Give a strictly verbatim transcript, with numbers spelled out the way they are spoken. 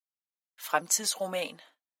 Fremtidsroman